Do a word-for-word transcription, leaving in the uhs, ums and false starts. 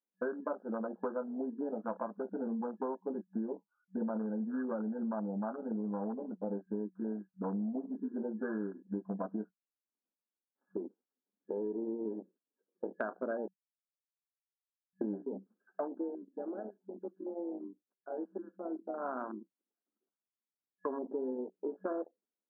en Barcelona y juegan muy bien, o sea, aparte de tener un buen juego colectivo, de manera individual en el mano a mano, en el uno a uno, me parece que son muy difíciles de, de combatir. Sí, eh, está fuera de... Sí, sí. Aunque además siento que a veces le falta como que esa